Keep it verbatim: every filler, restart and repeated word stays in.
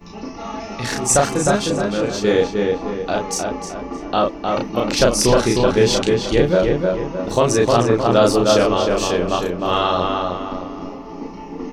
איך ניסחת את זה? שזה אומר שאת מרגישה צורך להתלבש כגבר? נכון? זה פעם נקודה הזאת שאמרת שמה...